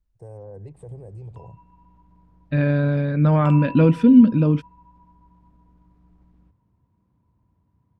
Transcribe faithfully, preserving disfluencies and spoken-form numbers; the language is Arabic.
انت ليك في افلام قديمه طبعا. آه نوعا ما، لو الفيلم لو